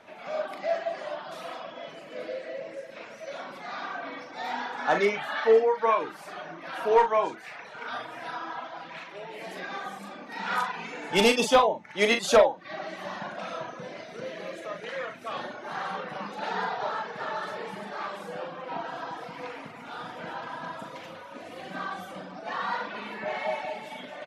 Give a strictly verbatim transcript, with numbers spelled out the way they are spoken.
I need four rows. Four rows. You need to show them. You need to show them.